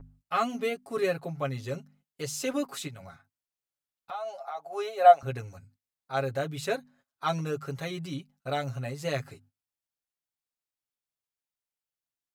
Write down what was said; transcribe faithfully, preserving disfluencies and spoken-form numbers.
आं बे कुरियार कम्पानिजों एसेबो खुसि नङा। आं आगुयै रां होदोंमोन, आरो दा बिसोर आंनो खोन्थायो दि रां होनाय जायाखै!